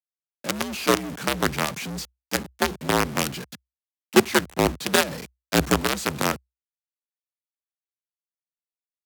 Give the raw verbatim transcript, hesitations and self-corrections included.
and we'll show you coverage options that fit your budget. Get your quote today at Progressive dot com.